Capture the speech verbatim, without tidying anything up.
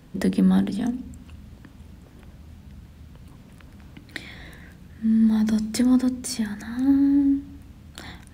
時もあるじゃん。まあどっちもどっちやな。